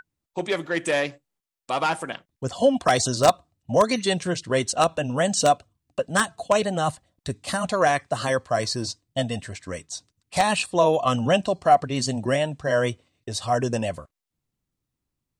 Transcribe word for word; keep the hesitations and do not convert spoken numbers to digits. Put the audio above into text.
Hope you have a great day. Bye-bye for now. With home prices up, mortgage interest rates up, and rents up, but not quite enough to counteract the higher prices and interest rates. Cash flow on rental properties in Grand Prairie is harder than ever.